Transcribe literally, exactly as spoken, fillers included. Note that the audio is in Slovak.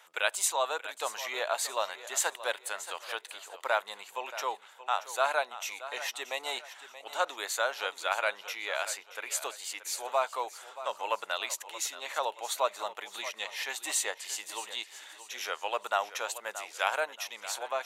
V Bratislave pritom žije asi len desať percent zo všetkých oprávnených voličov a v zahraničí ešte menej. Odhaduje sa, že v zahraničí je asi tristotisíc Slovákov, no volebné lístky si nechalo poslať len približne šesťdesiat tisíc ľudí, čiže volebná účasť medzi zahraničnými Slovákmi